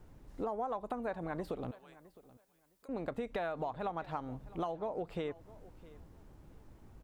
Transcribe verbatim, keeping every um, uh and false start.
เราว่าเราก็ตั้งใจทำงานที่สุดแล้วก็เหมือนกับที่แกบอกให้เรามาทำเราก็โอเค